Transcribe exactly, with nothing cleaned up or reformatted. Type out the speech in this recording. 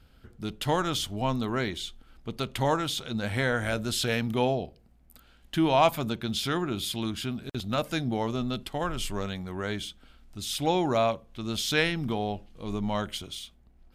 The tortoise won the race, but the tortoise and the hare had the same goal. Too often the conservative solution is nothing more than the tortoise running the race, the slow route to the same goal of the Marxists.